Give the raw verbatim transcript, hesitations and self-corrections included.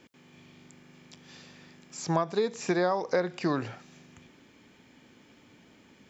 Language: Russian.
смотреть сериал эркюль